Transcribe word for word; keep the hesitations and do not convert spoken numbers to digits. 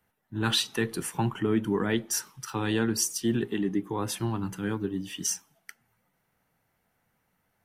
L'architecte Frank Lloyd Wright travailla le style et les décorations à l'intérieur de l'édifice.